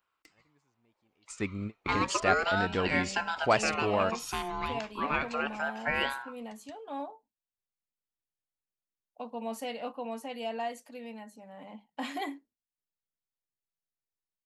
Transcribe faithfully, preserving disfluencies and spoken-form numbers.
I think this is making a significant step in Adobe's quest for... ¿Discriminación o? ¿O cómo, ser, ¿O cómo sería la discriminación? Eh?